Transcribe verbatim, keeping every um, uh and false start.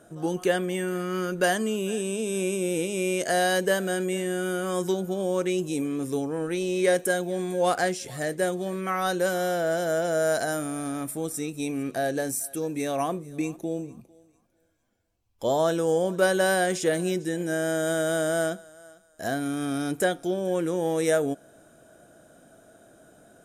ربك من بني آدم من ظهورهم ذريتهم وأشهدهم على أنفسهم ألست بربكم قالوا بلى شهدنا أن تقولوا يوم